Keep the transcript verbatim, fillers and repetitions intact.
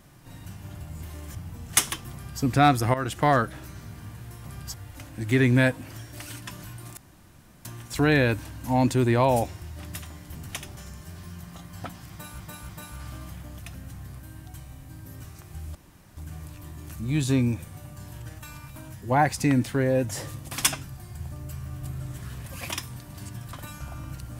Sometimes the hardest part is getting that thread onto the awl. Using waxed in threads